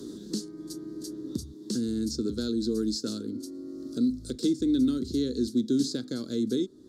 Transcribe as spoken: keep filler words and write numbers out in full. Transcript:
And so the value's already starting. And a key thing to note here is we do sack our A B.